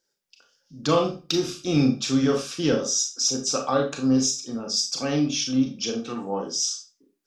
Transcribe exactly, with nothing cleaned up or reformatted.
"Don't give in to your fears," said the alchemist in a strangely gentle voice.